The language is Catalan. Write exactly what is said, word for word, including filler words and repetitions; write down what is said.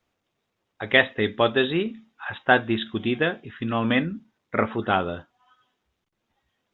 Aquesta hipòtesi ha estat discutida i finalment refutada.